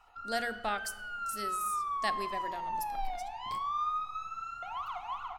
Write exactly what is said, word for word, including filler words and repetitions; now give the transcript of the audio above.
letterboxes that we've ever done on this podcast.